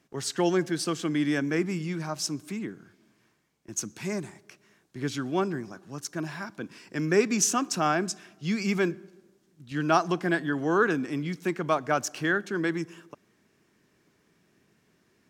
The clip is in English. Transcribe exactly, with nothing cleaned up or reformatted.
or scrolling through social media, maybe you have some fear and some panic because you're wondering, like, what's going to happen? And maybe sometimes you even, you're not looking at your word and, and you think about God's character. Maybe